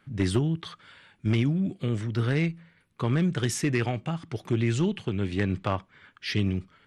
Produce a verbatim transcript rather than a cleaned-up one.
des autres, mais où on voudrait quand même dresser des remparts pour que les autres ne viennent pas chez nous.